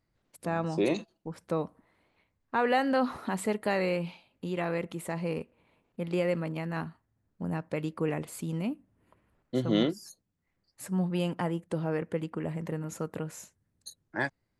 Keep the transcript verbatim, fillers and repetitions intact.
Estábamos ¿Sí? justo hablando acerca de ir a ver quizás eh, el día de mañana una película al cine. Ujú. Somos, somos bien adictos a ver películas entre nosotros.